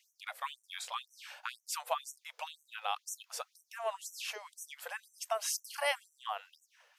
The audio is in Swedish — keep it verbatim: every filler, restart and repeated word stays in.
från Ryssland som fanns i planerna. Så det var nog sjukt, för den är nästan skrämmande.